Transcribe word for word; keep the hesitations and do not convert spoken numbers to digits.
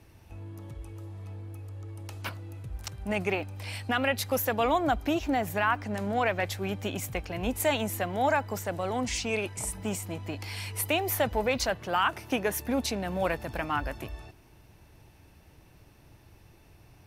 Ne gre. Namreč, ko se balon napihne, zrak ne more več uiti iz steklenice in se mora, ko se balon širi, stisniti. S tem se poveča tlak, ki ga s pljuči ne morete premagati.